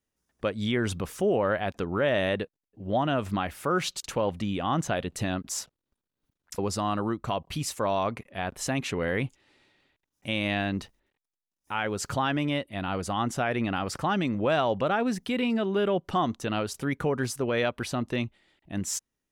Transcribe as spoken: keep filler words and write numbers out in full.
But years before at the Red, one of my first twelve D on-site attempts was on a route called Peace Frog at the Sanctuary. And I was climbing it and I was on-sighting and I was climbing well, but I was getting a little pumped and I was three quarters of the way up or something. And